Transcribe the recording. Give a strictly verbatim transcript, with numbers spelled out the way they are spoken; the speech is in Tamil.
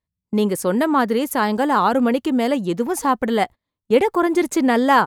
நீங்க சொன்ன மாதிரி சாயங்காலம் ஆறு மணிக்கு மேல எதுவும் சாப்பிடல, எடை குறைஞ்சிருச்சு நல்லா.